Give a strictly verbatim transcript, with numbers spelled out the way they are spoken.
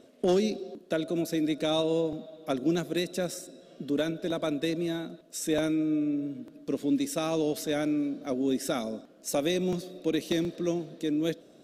Hoy, tal como se ha indicado, algunas brechas durante la pandemia se han profundizado o se han agudizado. Sabemos, por ejemplo, que en nuestro